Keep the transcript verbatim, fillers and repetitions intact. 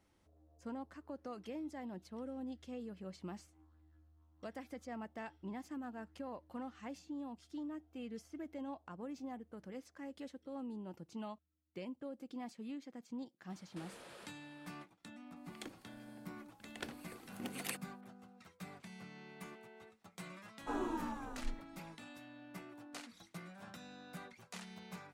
その過去と現在の長老に敬意を表します。私たちはまた皆様が今日この配信をお聞きになっているすべてのアボリジナルとトレス海峡諸島民の土地の伝統的な所有者たちに感謝します。